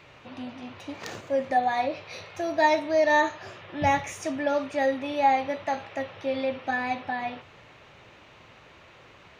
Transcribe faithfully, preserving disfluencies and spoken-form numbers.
दी दी थी वो दवाई। तो गाइस मेरा नेक्स्ट ब्लॉग जल्दी आएगा, तब तक के लिए बाय बाय।